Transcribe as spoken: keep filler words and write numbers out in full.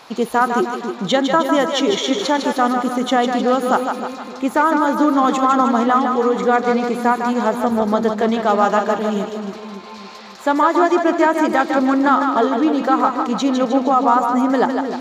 के साथ ही जनता से अच्छी शिक्षा, किसानों की सिंचाई की व्यवस्था, किसान मजदूर, नौजवान और महिलाओं को रोजगार देने के साथ ही हर संभव मदद करने का वादा कर रही है। समाजवादी प्रत्याशी डॉक्टर मुन्ना अलवी ने कहा कि जिन लोगों को आवास नहीं मिला